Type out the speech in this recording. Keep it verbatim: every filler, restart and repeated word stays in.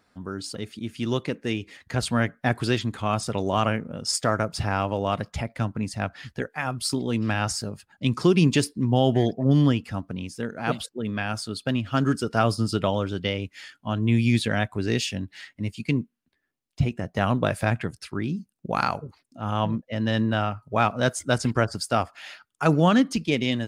numbers. If if you look at the customer acquisition costs that a lot of uh, startups have, a lot of tech companies have, they're absolutely massive, including just mobile only companies. They're absolutely yeah. massive, spending hundreds of thousands of dollars a day on new user acquisition. And if you can take that down by a factor of three, wow. Um, and then, uh, wow, that's, that's impressive stuff. I wanted to get in